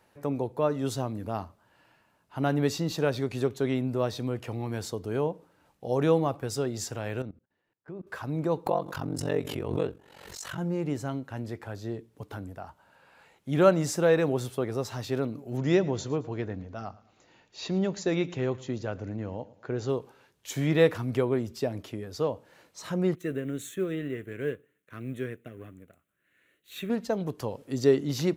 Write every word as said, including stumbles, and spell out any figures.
했던 것과 유사합니다. 하나님의 신실하시고 기적적인 인도하심을 경험했어도요, 어려움 앞에서 이스라엘은 그 감격과 감사의 기억을 삼 일 이상 간직하지 못합니다. 이러한 이스라엘의 모습 속에서 사실은 우리의 모습을 보게 됩니다. 십육 세기 개혁주의자들은요, 그래서 주일의 감격을 잊지 않기 위해서 삼 일째 되는 수요일 예배를 강조했다고 합니다. 십일 장부터 이제 이십오